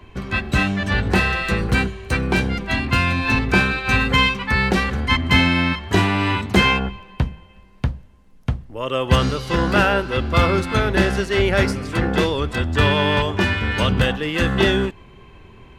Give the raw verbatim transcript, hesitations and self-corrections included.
What a wonderful man the postman is as he hastens from door to door. What medley of news